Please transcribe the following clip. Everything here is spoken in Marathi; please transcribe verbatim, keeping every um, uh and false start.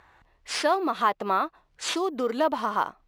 स महात्मा सुदुर्लभः।